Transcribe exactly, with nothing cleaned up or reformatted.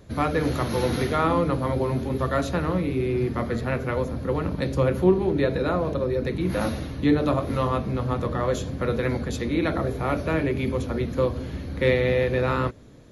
Empate, un campo complicado, nos vamos con un punto a casa, ¿no? Y para pensar en Zaragoza. Pero bueno, esto es el fútbol, un día te da, otro día te quita y hoy nos, nos, nos ha tocado eso. Pero tenemos que seguir, la cabeza alta, el equipo se ha visto que le da